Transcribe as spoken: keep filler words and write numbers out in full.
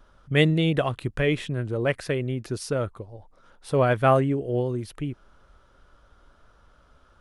Men need occupation and Alexei needs a circle, so I value all these people.